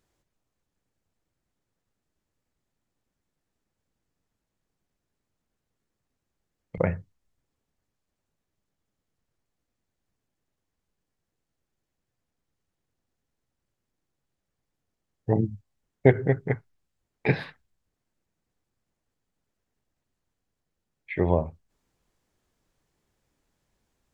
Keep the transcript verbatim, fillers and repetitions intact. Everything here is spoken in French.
Ouais. Je vois.